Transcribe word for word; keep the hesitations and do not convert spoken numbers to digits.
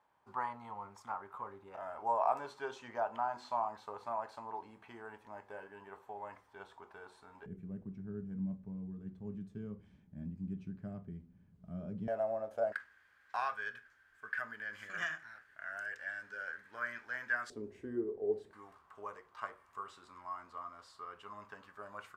Brand new one. It's not recorded yet. Alright, well, on this disc you got nine songs, so it's not like some little E P or anything like that. You're going to get a full-length disc with this. And if you like what you heard, hit them up uh, where they told you to, and you can get your copy. Uh, again, I want to thank Ovid for coming in here. Alright, and uh, laying, laying down some true old-school poetic type verses and lines on us. Uh, gentlemen, thank you very much for